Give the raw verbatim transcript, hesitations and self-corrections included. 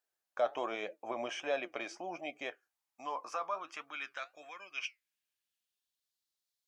которые вымышляли прислужники, но забавы те были такого рода, что